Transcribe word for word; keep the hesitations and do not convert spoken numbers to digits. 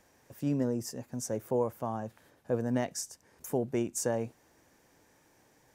a few milliseconds, say four or five, over the next four beats, say,